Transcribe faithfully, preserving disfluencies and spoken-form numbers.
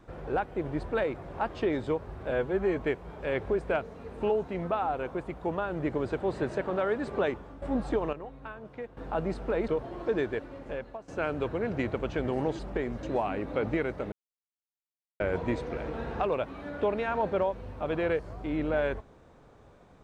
L'active display acceso, eh, vedete eh, questa floating bar, questi comandi come se fosse il secondary display, funzionano anche a display, vedete, eh, passando con il dito, facendo uno spin swipe direttamente eh, display. Allora, torniamo però a vedere il